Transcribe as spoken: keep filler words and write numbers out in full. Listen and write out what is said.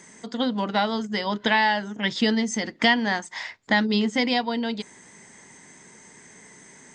otros bordados de otras regiones cercanas. También sería bueno